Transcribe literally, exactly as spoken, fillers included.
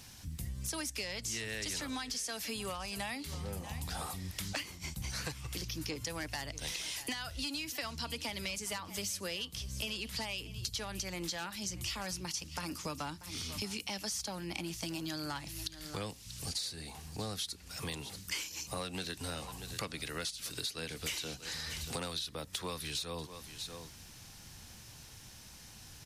It's always good. Yeah, Just to know. remind yourself who you are, you know? You're looking good, don't worry about it. You. Now, your new film, Public Enemies, is out this week. In it you play John Dillinger. He's a charismatic bank robber. Have you ever stolen anything in your life? Well, let's see. Well, I've st- I mean, I'll admit it now. I'll probably get arrested for this later, but uh, when I was about twelve years old...